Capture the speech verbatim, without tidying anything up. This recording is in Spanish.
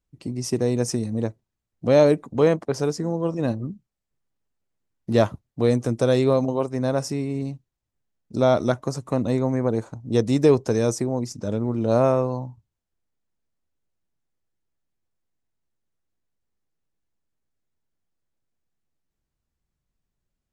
que quisiera ir así, mira. Voy a ver, voy a empezar así como coordinar, ¿no? Ya, voy a intentar ahí como coordinar así la- las cosas con, ahí con mi pareja. ¿Y a ti te gustaría así como visitar algún lado?